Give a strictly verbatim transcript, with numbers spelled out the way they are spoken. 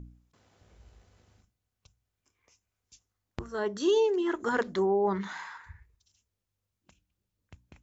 Владимир Гордон.